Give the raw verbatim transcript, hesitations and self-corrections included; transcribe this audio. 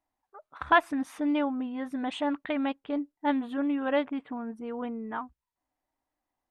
Xas nessen i umeyyez maca neqqim akken amzun yura di twenziwin-nneɣ.